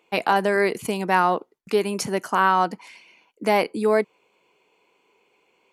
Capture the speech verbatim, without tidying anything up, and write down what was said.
My other thing about getting to the cloud, that your